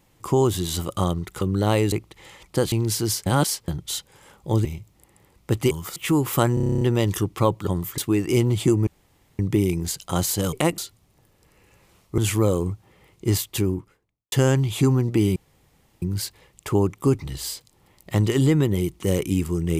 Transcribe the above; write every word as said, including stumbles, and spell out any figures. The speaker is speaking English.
causes of armed conflict touching substance or the but the actual fundamental problems within human beings ourselves. His role is to turn human beings toward goodness and eliminate their evil nature.